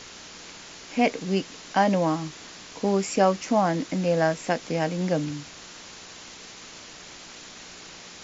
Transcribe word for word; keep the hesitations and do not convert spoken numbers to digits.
Hedwig Anwar, Koh Seow Chuan and Neila Sathyalingam.